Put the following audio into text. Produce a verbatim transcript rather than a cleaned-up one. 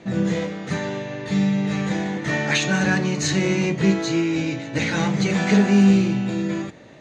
Až na hranici bytí nechám tě krví.